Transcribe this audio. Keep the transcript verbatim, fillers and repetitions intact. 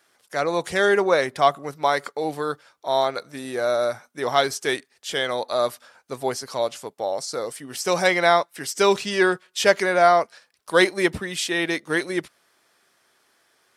got a little carried away talking with Mike over on the uh, the Ohio State channel of the Voice of College Football. So if you were still hanging out, if you're still here, checking it out, greatly appreciate it. Greatly appreciate